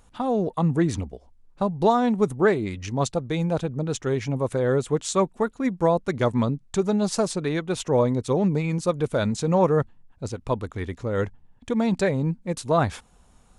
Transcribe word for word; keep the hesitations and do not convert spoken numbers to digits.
How unreasonable, how blind with rage must have been that administration of affairs which so quickly brought the government to the necessity of destroying its own means of defense in order, as it publicly declared, to maintain its life.